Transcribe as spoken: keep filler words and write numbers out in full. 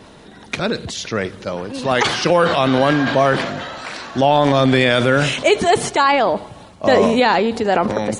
Cut it straight, though. It's like short on one part, long on the other. It's a style. That, oh. Yeah, you do that on purpose.